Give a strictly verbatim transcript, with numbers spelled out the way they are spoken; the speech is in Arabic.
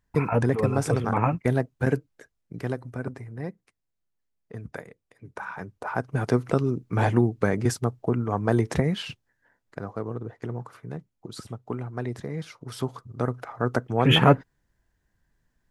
لكن ده حد لكن ولا مثلا تسمع عنه؟ جالك برد، جالك برد هناك، انت انت انت حتمي هتفضل مهلوك بقى، جسمك كله عمال يترعش. كان اخويا برضه بيحكي لي موقف هناك، وجسمك كله عمال يترعش وسخن، درجة حرارتك مفيش مولع. حد.